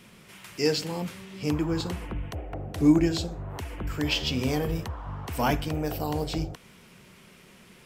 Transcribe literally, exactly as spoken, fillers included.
Islam, Hinduism, Buddhism, Christianity, Viking mythology,